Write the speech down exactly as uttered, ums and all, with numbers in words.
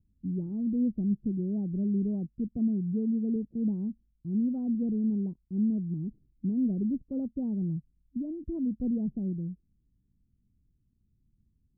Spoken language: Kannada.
ಯಾವುದೇ ಸಂಸ್ಥೆಗೆ ಅದರಲ್ಲಿರೋ ಅತ್ಯುತ್ತಮ ಉದ್ಯೋಗಿಗಳು ಕೂಡ ಅನಿವಾರ್ಯರೇನಲ್ಲ ಅನ್ನೋದನ್ನ ನಂಗೆ ಅರ್ಗಿಸ್ಕೊಳ್ಳೋಕ್ಕೆ ಆಗಲ್ಲ. ಎಂಥ ವಿಪರ್ಯಾಸ ಇದು!